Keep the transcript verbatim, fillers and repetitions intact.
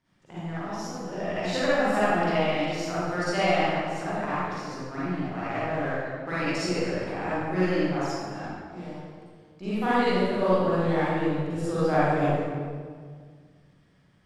And they're all so good. I should have set up my day and just on the first day, I'm like, "These other actresses are bringing it, like, I better bring it too." Like, I'm really impressed with them. Yeah. Do you find it difficult when you're I mean, this goes back to, like